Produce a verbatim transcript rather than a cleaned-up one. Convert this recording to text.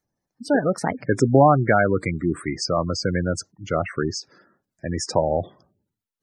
That's what it looks like. It's a blonde guy looking goofy, so I'm assuming that's Josh Freese. And he's tall.